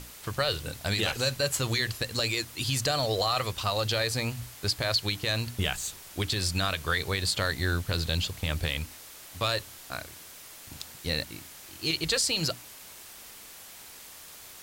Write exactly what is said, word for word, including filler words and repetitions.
for president. I mean, yes. that, that's the weird thing. Like, it, he's done a lot of apologizing this past weekend. Yes. Which is not a great way to start your presidential campaign. But, uh, yeah, it, it just seems